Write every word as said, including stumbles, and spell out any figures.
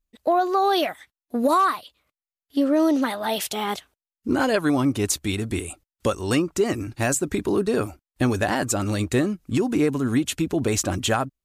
or a lawyer. Why? You ruined my life, Dad. Not everyone gets B two B, but LinkedIn has the people who do. And with ads on LinkedIn, you'll be able to reach people based on job